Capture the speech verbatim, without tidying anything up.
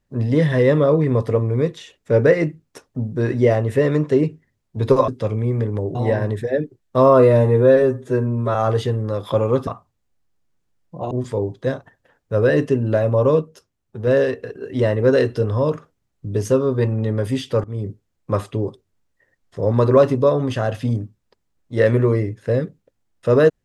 ليها ياما قوي ما ترممتش فبقت ب... يعني فاهم انت ايه بتوع الترميم المو... اه. يعني فاهم. اه يعني بقت م- علشان قرارات اه. معروفة وبتاع. فبقت العمارات بقى يعني بدأت تنهار بسبب ان مفيش ترميم مفتوح. فهم دلوقتي بقوا مش عارفين يعملوا ايه فاهم. فبقت